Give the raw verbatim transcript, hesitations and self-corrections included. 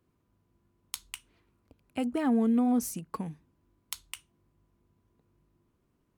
Ẹgbẹ́ àwọn nọ́ọ̀sì kan